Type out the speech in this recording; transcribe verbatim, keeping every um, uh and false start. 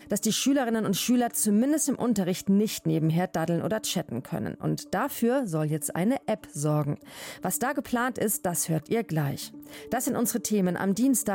dass die Schülerinnen und Schüler zumindest im Unterricht nicht nebenher daddeln oder chatten können. Und dafür soll jetzt eine App sorgen. Was da geplant ist, das hört ihr gleich. Das sind unsere Themen am Dienstag.